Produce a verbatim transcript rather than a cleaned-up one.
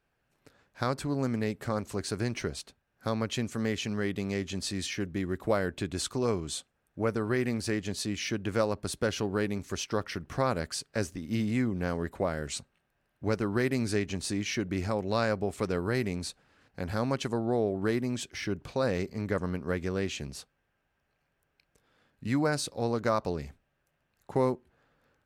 How to eliminate conflicts of interest. How much information rating agencies should be required to disclose. Whether ratings agencies should develop a special rating for structured products, as the E U now requires. Whether ratings agencies should be held liable for their ratings, and how much of a role ratings should play in government regulations. U S oligopoly. Quote,